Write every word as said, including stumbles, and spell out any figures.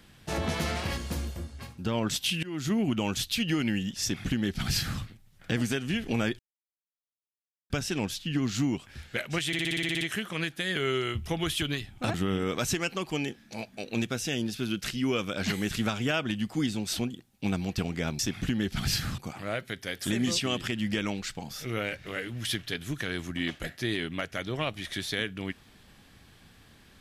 Dans le studio jour ou dans le studio nuit, c'est Plume et Pinceau. Et vous avez vu, on a passé dans le studio jour. Bah, moi, j'ai, j'ai, j'ai cru qu'on était euh, promotionné. Ah, je, bah, c'est maintenant qu'on est, on, on est passé à une espèce de trio à, à géométrie variable et du coup, ils ont sont dit, on a monté en gamme. C'est Plume et Pinceau, quoi. Ouais, peut-être. L'émission bon. Après du galon, je pense. Ouais, ouais. Ou c'est peut-être vous qui avez voulu épater Matadora, puisque c'est elle dont